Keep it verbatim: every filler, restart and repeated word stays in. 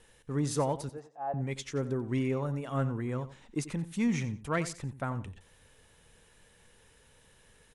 The result of this admixture of the real and the unreal is confusion thrice confounded.